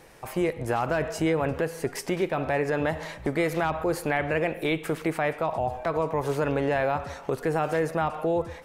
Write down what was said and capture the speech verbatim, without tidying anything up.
काफ़ी ज़्यादा अच्छी है वन प्लस सिक्सटी के कंपैरिजन में, क्योंकि इसमें आपको स्नैपड्रैगन एट फिफ्टी फाइव का ऑक्टा कोर प्रोसेसर मिल जाएगा। उसके साथ साथ इसमें आपको